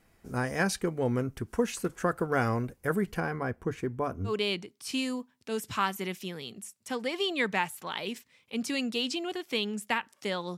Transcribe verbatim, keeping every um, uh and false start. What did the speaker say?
I ask a woman to push the truck around every time I push a button. Devoted to those positive feelings, to living your best life, and to engaging with the things that fill